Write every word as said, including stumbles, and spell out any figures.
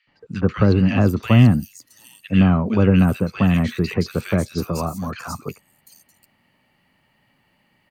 the president has a plan. And now, whether or not that plan actually takes effect is a lot more complicated.